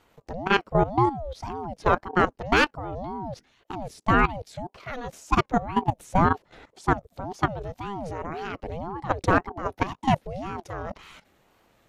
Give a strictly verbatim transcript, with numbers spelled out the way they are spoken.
the macro news, and we talk about the macro news, and it's starting to kind of separate itself some, from some of the things that are happening. And we're going to talk about that if we have time.